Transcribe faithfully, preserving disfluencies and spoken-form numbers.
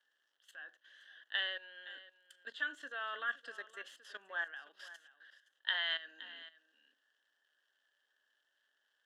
said, um, the chances are life does exist somewhere else. Um,